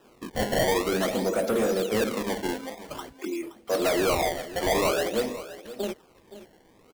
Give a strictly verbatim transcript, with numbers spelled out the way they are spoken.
eh, de una convocatoria de la P R y por la vía